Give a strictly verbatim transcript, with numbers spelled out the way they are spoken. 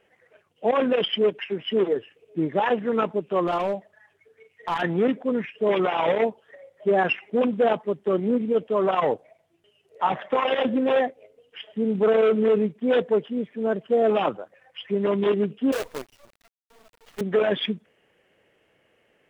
όλες οι εξουσίες πηγάζουν από το λαό, ανήκουν στο λαό και ασκούνται από τον ίδιο το λαό. Αυτό έγινε στην προομηρική εποχή στην αρχαία Ελλάδα, στην ομηρική εποχή, στην κλασική